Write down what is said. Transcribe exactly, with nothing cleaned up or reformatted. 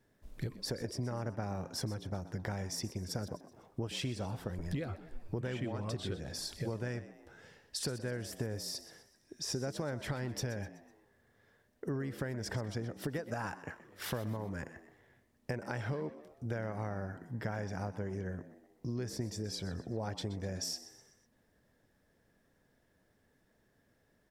Yep. So it's not about so much about the guy seeking the silence. Well, she's offering it. Yeah. Well, they she want to do it. this. Yeah. Well, they. So there's this. So that's why I'm trying to reframe this conversation. Forget that for a moment. And I hope there are guys out there either listening to this or watching this